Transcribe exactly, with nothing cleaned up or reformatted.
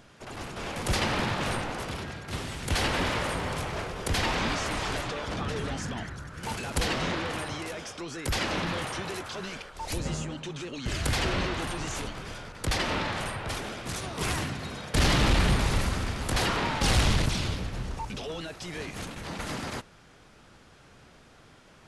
La bombe alliée a explosé. Il manque plus d'électronique. Position toute verrouillée. Tournée de position. Drone activé.